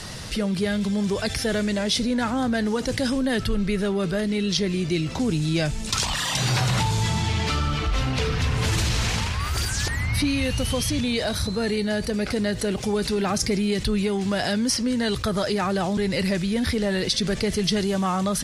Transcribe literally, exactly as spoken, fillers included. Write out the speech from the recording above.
بيونغ يانغ منذ أكثر من عشرين عاما وتكهنات بذوبان الجليد الكوري. في تفاصيل أخبارنا، تمكنت القوات العسكرية يوم أمس من القضاء على عمر إرهابي خلال الاشتباكات الجارية مع عناصر